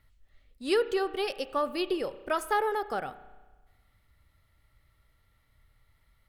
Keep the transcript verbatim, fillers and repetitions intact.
ୟୁଟ୍ୟୁବରେ ଏକ ଭିଡିଓ ପ୍ରସାରଣ କର